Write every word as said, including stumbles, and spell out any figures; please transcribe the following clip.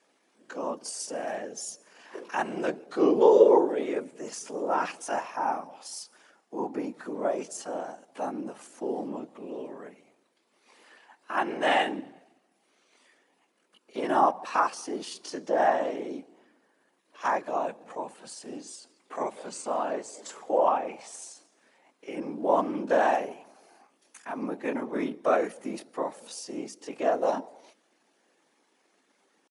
God says, and the glory of this latter house will be greater than the former glory. And then, in our passage today, Haggai prophesies, prophesies twice in one day. And we're going to read both these prophecies together.